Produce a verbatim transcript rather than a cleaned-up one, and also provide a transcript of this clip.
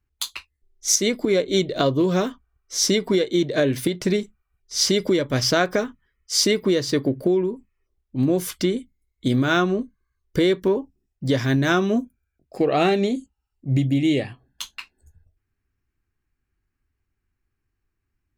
siku ya Eid Adhuha, siku ya Eid al-Fitri, siku ya Pasaka, siku ya Sekukuru, mufti, imamu, pepo, jahanamu, Qur'ani, Biblia.